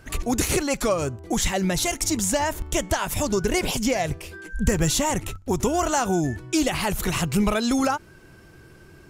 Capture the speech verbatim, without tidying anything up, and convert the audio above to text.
ودخل لي كود، وشحال ما شاركتي بزاف كتضاعف حظوظ الربح ديالك. دابا شارك ودور لاغو، الى حالفك الحظ المره الاولى